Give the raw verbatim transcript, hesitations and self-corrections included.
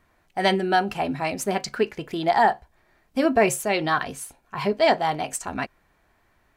And then the mum came home, so they had to quickly clean it up. They were both so nice. I hope they are there next time I